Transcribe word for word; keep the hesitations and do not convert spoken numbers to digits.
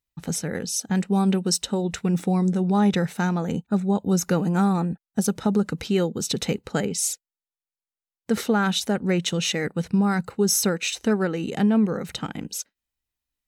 officers, and Wanda was told to inform the wider family of what was going on, as a public appeal was to take place. The flat that Rachel shared with Mark was searched thoroughly a number of times.